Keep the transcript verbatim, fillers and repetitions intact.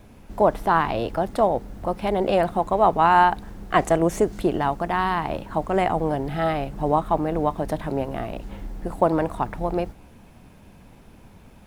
กดใส่ก็จบก็แค่นั้นเองแล้วเขาก็บอกว่าอาจจะรู้สึกผิดแล้วก็ได้เขาก็เลยเอาเงินให้เพราะว่าเขาไม่รู้ว่าเขาจะทำยังไงคือคนมันขอโทษไม่